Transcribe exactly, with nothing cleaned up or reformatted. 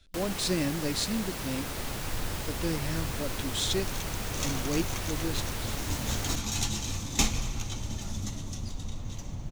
Once in, they seem to think that they have but to sit and wait for visitors.